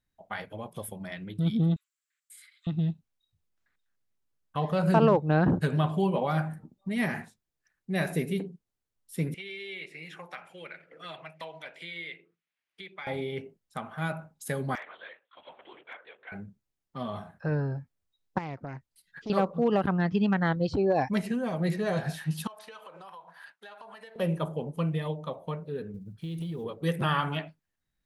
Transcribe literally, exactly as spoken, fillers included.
ออกไปเพราะว่า performance ไม่ดีอือฮึอือฮึเขาก็ตถึงลกเนอะถึงมาพูดบอกว่า เนี่ย เนี่ยสิ่งที่สิ่งที่สิ่งที่โชตะพูดอ่ะเออมันตรงกับที่ที่ไปสัมภาษณ์เซลล์ใหม่มาเลยเขาก็พูดแบบเดียวกันเออเออแปลกว่ะที่เราพูดเราทำงานที่นี่มานานไม่เชื่อไม่เชื่อไม่เชื่อชอบเชื่อคนนอกแล้วก็ไม่ได้เป็นกับผมคนเดียวกับคนอื่นพี่ที่อยู่แบบเวียดนามเนี้ย